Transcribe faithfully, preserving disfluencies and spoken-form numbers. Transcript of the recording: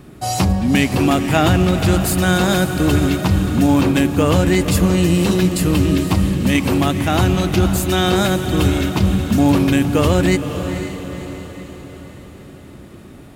মেঘ মাখানো জ্যোৎস্না তুই মন করে ছুঁই ছুঁই, মেঘ মাখানো জ্যোৎস্না তুই মন করে